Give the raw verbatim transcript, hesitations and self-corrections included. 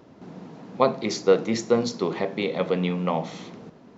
What IS The distance to Happy Avenue North